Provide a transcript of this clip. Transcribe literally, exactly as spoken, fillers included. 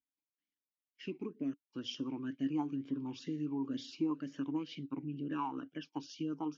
Fer propostes sobre material d'informació i divulgació que serveixin per millorar la prestació dels